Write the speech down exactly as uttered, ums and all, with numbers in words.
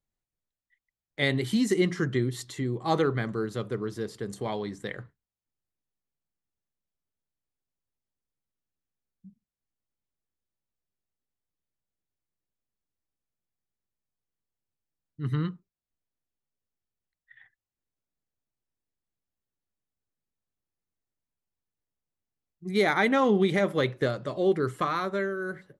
And he's introduced to other members of the resistance while he's there. Mm-hmm. Yeah, I know we have like the the older father